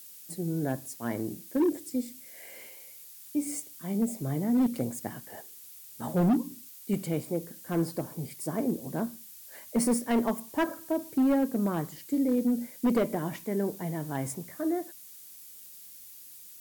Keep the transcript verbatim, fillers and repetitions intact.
neunzehnhundertzweiundfünfzig ist eines meiner Lieblingswerke. Warum? Die Technik kann es doch nicht sein, oder? Es ist ein auf Packpapier gemaltes Stillleben mit der Darstellung einer weißen Kanne